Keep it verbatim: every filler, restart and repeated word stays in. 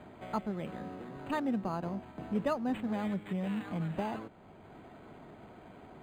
Operator, time in a bottle. You don't mess around with Jim, and that